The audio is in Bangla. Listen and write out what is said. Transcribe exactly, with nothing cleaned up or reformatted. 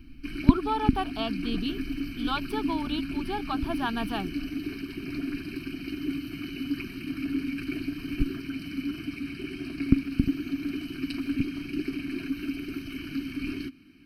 উর্বরতার এক দেবী লজ্জা গৌরীর পূজার কথা জানা যায়।